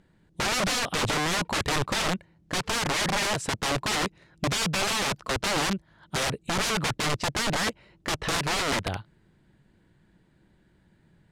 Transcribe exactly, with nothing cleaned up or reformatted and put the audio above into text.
ᱩᱱᱤ ᱫᱚ ᱟᱸᱡᱚᱢᱤᱭᱟᱹ ᱠᱚ ᱴᱷᱮᱱ ᱠᱷᱚᱱ ᱠᱟᱛᱷᱟ ᱨᱚᱲ ᱨᱮᱭᱟᱜ ᱥᱟᱛᱟᱢ ᱠᱚᱭ ᱫᱚ-ᱫᱚᱞᱟᱣᱟᱫ ᱠᱚ ᱛᱟᱦᱮᱱ ᱟᱨ ᱤᱨᱟᱹᱞ ᱜᱚᱴᱟᱝ ᱪᱮᱛᱟᱱ ᱨᱮ ᱠᱟᱛᱷᱟᱭ ᱨᱚᱲ ᱞᱮᱫᱟ᱾